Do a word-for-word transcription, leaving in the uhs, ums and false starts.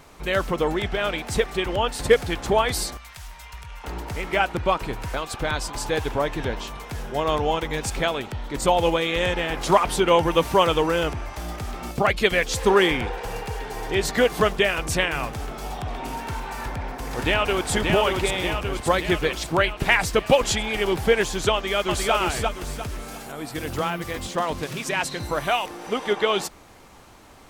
There for the rebound. He tipped it once, tipped it twice, and got the bucket. Bounce pass instead to Brajkovic. One-on-one against Kelly. Gets all the way in and drops it over the front of the rim. Brajkovic three is good from downtown. We're down to a two-point game. Brajkovic, great pass to Bocciini, who finishes on the other on the side. Other side. Now he's going to drive against Charlton. He's asking for help. Luka goes.